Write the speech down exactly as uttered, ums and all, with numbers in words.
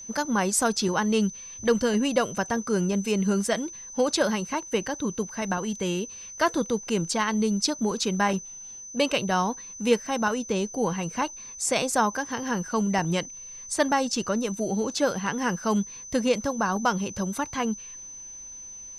các máy soi chiếu an ninh, đồng thời huy động và tăng cường nhân viên hướng dẫn, hỗ trợ hành khách về các thủ tục khai báo y tế, các thủ tục kiểm tra an ninh trước mỗi chuyến bay. Bên cạnh đó, việc khai báo y tế của hành khách sẽ do các hãng hàng không đảm nhận. Sân bay chỉ có nhiệm vụ hỗ trợ hãng hàng không thực hiện thông báo bằng hệ thống phát thanh